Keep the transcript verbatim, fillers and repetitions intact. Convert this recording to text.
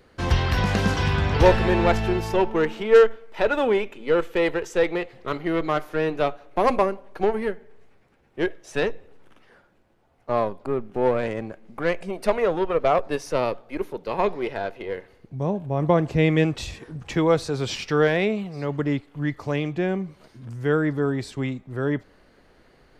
Welcome in Western Slope. We're here, Pet of the Week, your favorite segment. I'm here with my friend uh, Bon Bon. Come over here. Here, sit. Oh, good boy. And Grant, can you tell me a little bit about this uh, beautiful dog we have here? Well, Bon Bon came in to us as a stray. Nobody reclaimed him. Very, very sweet. Very